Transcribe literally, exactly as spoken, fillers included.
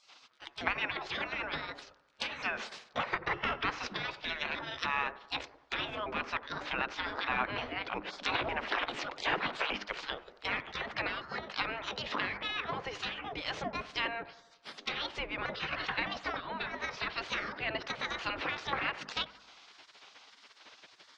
Wenn ihr mich handeln willst, Jesus, das ist Beispiel, jetzt bei so WhatsApp-Installation gehört und ich habe mir eine Frage zu Java-Zeit gefragt. Ja, ganz genau. Und ähm, die Frage, muss ich sagen, die ist ein bisschen spicy, wie man kann. Ich drehe mich so um, aber das schaffe es ja auch ja nicht, dass es so ein First Words